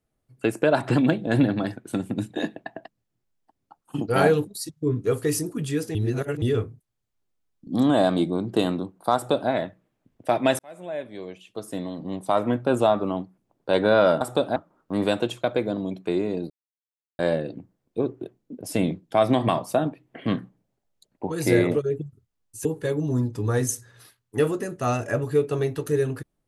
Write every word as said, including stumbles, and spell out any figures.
Você esperar até amanhã, né? Mas. Ah, eu não consigo. Eu fiquei cinco dias sem ir na academia. Hum, É, amigo, eu entendo. Faz, pe- é. Fa- mas faz leve hoje, tipo assim, não, não faz muito pesado, não. Pega. faz pe- é, Não inventa de ficar pegando muito peso. Eu, assim, faz normal, sabe? Hum, Pois é, o Porque. problema é que eu pego muito, mas eu vou tentar. É porque eu também tô querendo.